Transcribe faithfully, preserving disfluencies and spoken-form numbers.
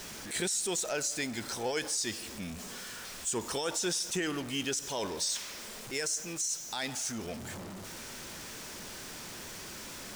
Christus als den Gekreuzigten zur Kreuzestheologie des Paulus. Erstens Einführung.